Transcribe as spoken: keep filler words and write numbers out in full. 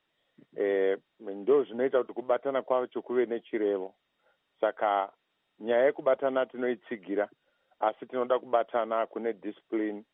eh ndo zvinoita kuti kubatana kwacho kuve nechirevo. Saka nyaya yekubatana tinoitsigira, asi tinoda kubatana kune discipline